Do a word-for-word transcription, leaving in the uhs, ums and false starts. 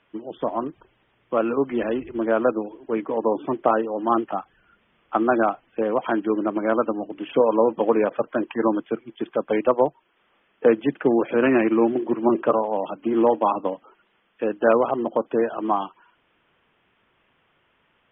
u socon waa la og yahay magaaladu way go'doonsan tahay oo maanta annaga waxaan joognaa magaalada Muqdisho oo laba boqol iyo afartan kiiloomitir u jirta Baydhabo jidka uu xiran yahay looma gurman karo oo hadii loo baahdo daawo ha noqotay ama